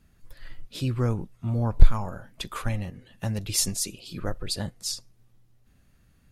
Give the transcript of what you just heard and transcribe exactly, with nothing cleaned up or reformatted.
He wrote "More power to Cranon and the decency he represents".